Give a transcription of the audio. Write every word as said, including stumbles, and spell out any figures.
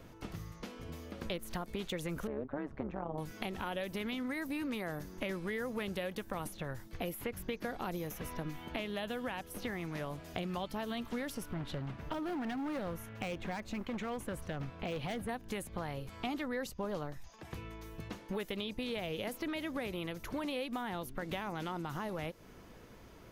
Its top features include cruise control, an auto-dimming rear-view mirror, a rear window defroster, a six-speaker audio system, a leather-wrapped steering wheel, a multi-link rear suspension, aluminum wheels, a traction control system, a heads-up display, and a rear spoiler. With an E P A estimated rating of twenty-eight miles per gallon on the highway,